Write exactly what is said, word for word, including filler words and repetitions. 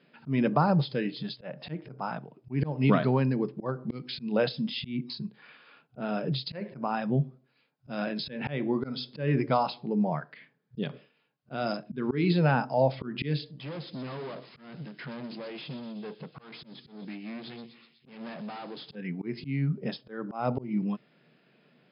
I mean, a Bible study is just that. Take the Bible. We don't need right. to go in there with workbooks and lesson sheets. and uh, Just take the Bible uh, and say, hey, we're going to study the Gospel of Mark. Yeah. Uh, the reason I offer just just know up front the translation that the person is going to be using in that Bible study with you, it's their Bible. You want